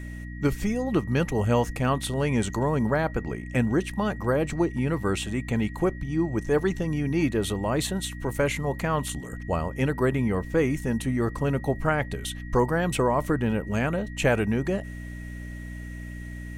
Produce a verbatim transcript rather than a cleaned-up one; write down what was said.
The field of mental health counseling is growing rapidly, and Richmont Graduate University can equip you with everything you need as a licensed professional counselor while integrating your faith into your clinical practice. Programs are offered in Atlanta, Chattanooga,